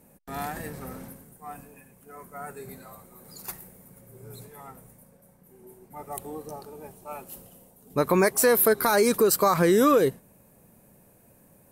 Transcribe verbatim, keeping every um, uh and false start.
Ah, eso, jogar aqui não. Uma gabuza atravessada. Mas como é que você foi cair com esse carro aí, ué?